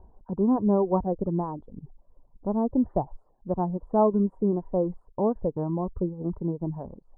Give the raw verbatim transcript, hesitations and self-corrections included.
I do not know what I could imagine, but I confess that I have seldom seen a face or figure more pleasing to me than hers.